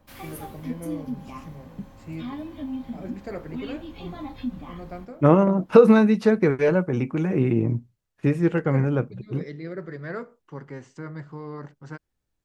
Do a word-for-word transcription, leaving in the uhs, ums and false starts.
te lo recomiendo muchísimo. Sí, ¿has visto la película? ¿O no tanto? No, todos me han dicho que vea la película y sí, sí Te recomiendo la recomiendo película. el libro primero porque está mejor, o sea,